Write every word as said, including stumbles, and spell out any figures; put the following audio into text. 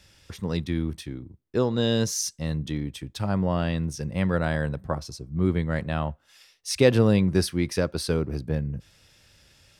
Personally, due to illness and due to timelines, and Amber and I are in the process of moving right now. Scheduling this week's episode has been